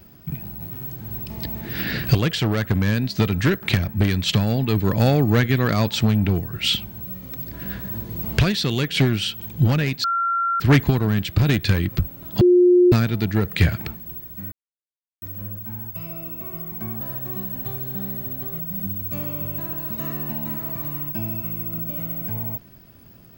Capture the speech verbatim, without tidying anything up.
Alexa recommends that a drip cap be installed over all regular outswing doors. Place Elixir's one eighth three quarter inch putty tape on the side of the drip cap.